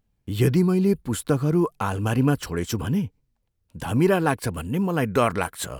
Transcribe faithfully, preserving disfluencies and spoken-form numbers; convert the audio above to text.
यदि मैले पुस्तकहरू आलमारीमा छोडेछु भने धमिरा लाग्छ भन्ने मलाई डर लाग्छ।